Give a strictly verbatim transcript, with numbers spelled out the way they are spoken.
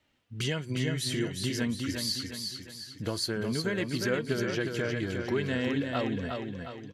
Bienvenue, Bienvenue sur Design Plus. Dans ce Dans nouvel ce épisode, épisode j'accueille Gwenaëlle Aoumé.